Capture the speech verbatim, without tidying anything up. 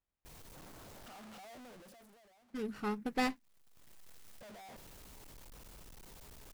好，好，那我们下次再聊。嗯，好，拜拜。拜拜。